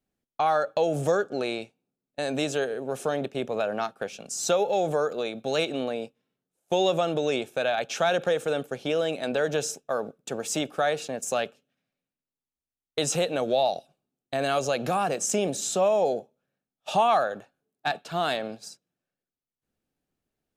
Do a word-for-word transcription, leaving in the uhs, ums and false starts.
are overtly, and these are referring to people that are not Christians, so overtly, blatantly, full of unbelief that I try to pray for them for healing and they're just, or to receive Christ, and it's like, it's hitting a wall. And then I was like, God, it seems so hard at times